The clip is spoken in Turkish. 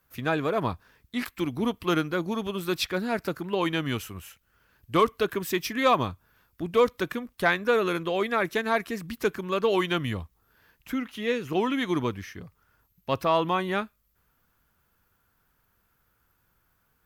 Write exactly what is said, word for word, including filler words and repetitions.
Final var ama ilk tur gruplarında grubunuzda çıkan her takımla oynamıyorsunuz. Dört takım seçiliyor ama bu dört takım kendi aralarında oynarken herkes bir takımla da oynamıyor. Türkiye zorlu bir gruba düşüyor. Batı Almanya,